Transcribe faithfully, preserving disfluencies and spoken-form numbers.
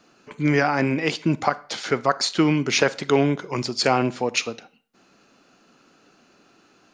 wir einen echten Pakt für Wachstum, Beschäftigung und sozialen Fortschritt.